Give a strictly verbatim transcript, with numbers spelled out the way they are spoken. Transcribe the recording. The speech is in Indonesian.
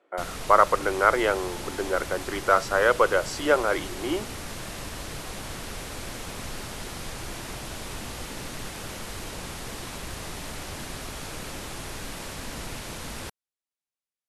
Nah, para pendengar yang mendengarkan cerita saya pada siang hari ini,